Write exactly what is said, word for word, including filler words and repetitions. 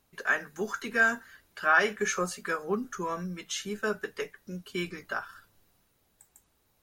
Ein wuchtiger dreigeschossiger Rundturm mit schiefergedecktem Kegeldach.